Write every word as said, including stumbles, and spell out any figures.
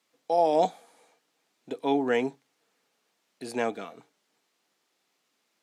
all the O-ring is now gone.